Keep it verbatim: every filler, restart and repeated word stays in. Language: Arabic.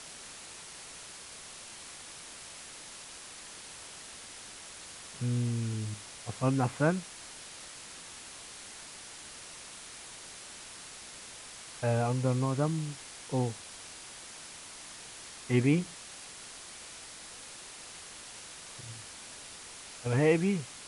امم عثمان بن عفان. آه اندر نوع دم. او. اي بي. طب هي اي بي.